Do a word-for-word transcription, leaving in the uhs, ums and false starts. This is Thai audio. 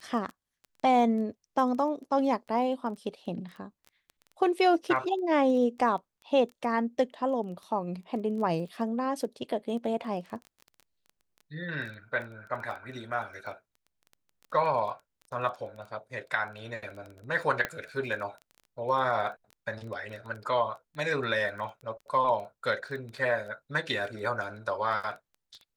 ค่ะเป็นต้องต้องต้องอยากได้ความคิดเห็นค่ะคุณฟิลคิครับดยังไงกับเหตุการณ์ตึกถล่มของแผ่นดินไหวครั้งล่าสุดที่เกิดขึ้นในประเทศไทยคะอืมเป็นคำถามที่ดีมากเลยครับก็สำหรับผมนะครับเหตุการณ์นี้เนี่ยมันไม่ควรจะเกิดขึ้นเลยเนาะเพราะว่าแผ่นดินไหวเนี่ยมันก็ไม่ได้รุนแรงเนาะแล้วก็เกิดขึ้นแค่ไม่กี่นาทีเท่านั้นแต่ว่า